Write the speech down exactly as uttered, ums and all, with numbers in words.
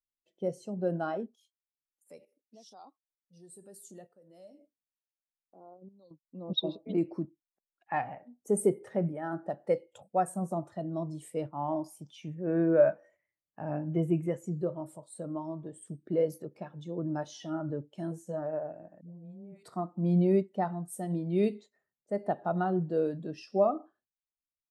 application de Nike. Fait que je D'accord. je sais pas si tu la connais? Heu, non, non, j'ai Bon, jamais écoute, heu, tu sais, c'est très bien. Tu as peut-être trois cents entraînements différents si tu veux, heu heu, des exercices de renforcement, de souplesse, de cardio, de machin, de quinze heu, minutes, trente minutes, quarante-cinq minutes. Tu sais, tu as pas mal de de choix.